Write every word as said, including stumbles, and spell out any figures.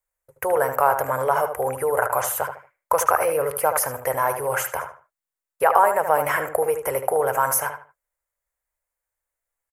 tuulen kaataman lahopuun juurakossa, koska ei ollut jaksanut enää juosta. Ja aina vain hän kuvitteli kuulevansa